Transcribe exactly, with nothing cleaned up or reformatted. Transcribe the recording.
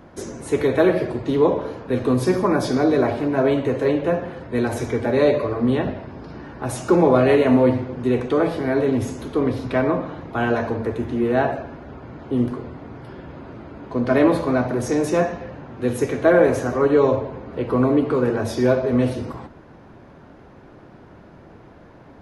Secretario Ejecutivo del Consejo Nacional de la Agenda veinte treinta de la Secretaría de Economía, así como Valeria Moy, Directora General del Instituto Mexicano para la Competitividad, I M C O. Contaremos con la presencia del Secretario de Desarrollo Económico de la Ciudad de México,